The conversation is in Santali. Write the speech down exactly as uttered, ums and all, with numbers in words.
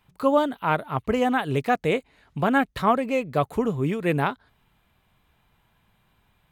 ᱩᱯᱠᱟᱹᱣᱟᱱ ᱟᱨ ᱟᱯᱲᱮᱭᱟᱱᱟᱜ ᱞᱮᱠᱟᱛᱮ ᱵᱟᱱᱟᱨ ᱴᱷᱟᱶ ᱨᱮᱜᱮ ᱜᱟᱹᱠᱷᱩᱲ ᱦᱩᱭᱩᱜ ᱨᱮᱱᱟᱜ